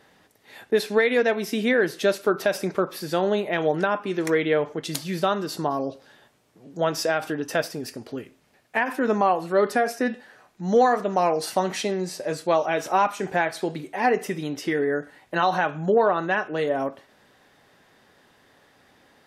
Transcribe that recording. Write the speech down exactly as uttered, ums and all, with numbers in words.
This radio that we see here is just for testing purposes only and will not be the radio which is used on this model once after the testing is complete. After the model is road tested, more of the model's functions as well as option packs will be added to the interior, and I'll have more on that layout